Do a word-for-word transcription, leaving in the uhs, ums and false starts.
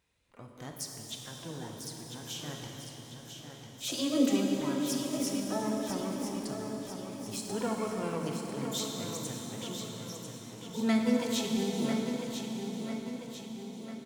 of that speech afterwards would not shatters. She even dreamed once of his own powerful tongue. He stood over her with clenched fists and precious, demanding that she be him.